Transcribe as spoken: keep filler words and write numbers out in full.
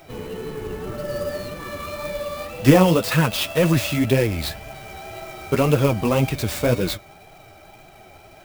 The owlets hatch every few days, but under her blanket of feathers